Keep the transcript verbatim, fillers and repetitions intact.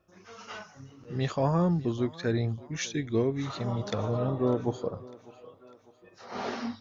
می خواهم بزرگترین گوشت گاوی که می توانم را بخورم.